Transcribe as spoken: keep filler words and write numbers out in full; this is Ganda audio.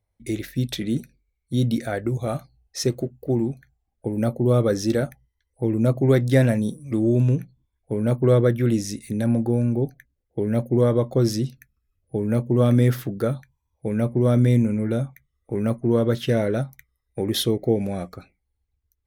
el-Fitri, Eid Adhuha, Ssekukkulu, olunaku lw'abazira, olunaku lwa Janani Luwumu, olunaku lw'abajulizi e Namugongo, olunaku lw'abakozi, olunaku lw'ameefuga, olunaku lw'ameenunula, olunaku lw'abakyala olusooka omwaka.